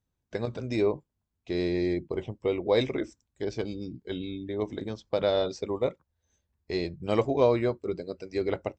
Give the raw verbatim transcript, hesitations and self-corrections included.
tengo entendido que, por ejemplo, el Wild Rift, que es el, el League of Legends para el celular, eh, no lo he jugado yo, pero tengo entendido que las partidas